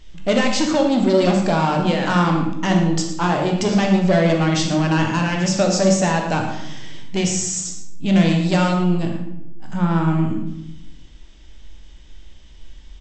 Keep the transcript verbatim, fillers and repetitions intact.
It actually caught me really off guard, yeah. um, and uh, it did make me very emotional, and I and I just felt so sad that this, you know, young, um,